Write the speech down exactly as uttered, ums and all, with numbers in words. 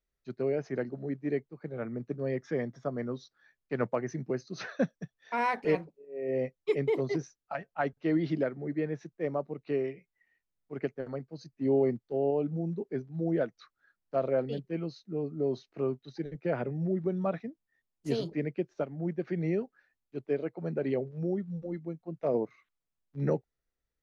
yo te voy a decir algo muy directo, generalmente no hay excedentes a menos que no pagues impuestos. Ah, claro. eh, entonces hay, hay que vigilar muy bien ese tema porque, porque el tema impositivo en todo el mundo es muy alto. O sea, realmente sí. los, los, los productos tienen que dejar un muy buen margen y sí. eso tiene que estar muy definido. Yo te recomendaría un muy, muy buen contador. No